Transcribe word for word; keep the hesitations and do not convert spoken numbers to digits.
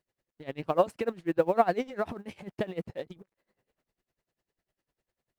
يعني خلاص كده مش بيدوروا عليه، راحوا الناحية التانية تقريبا.